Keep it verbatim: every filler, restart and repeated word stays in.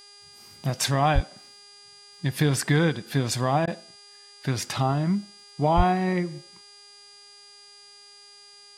That's right. It feels good. It feels right. It feels time. Why